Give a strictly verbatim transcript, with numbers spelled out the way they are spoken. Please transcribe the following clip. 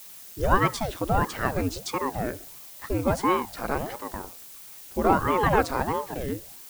이와 같이 저도 작은 지체를 큰 것을 자랑하도다. 보라 얼마나 작은 풀이